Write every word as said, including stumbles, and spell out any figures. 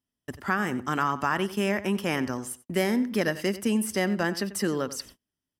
with Prime on all body care and candles. Then get a fifteen-stem bunch of tulips